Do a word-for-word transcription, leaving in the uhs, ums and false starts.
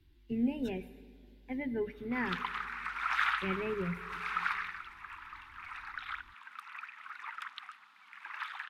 Inna-yas: A baba wten-aɣ. Irra-yas: